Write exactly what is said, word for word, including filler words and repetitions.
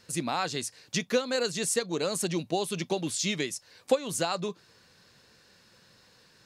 As imagens de câmeras de segurança de um posto de combustíveis foi usado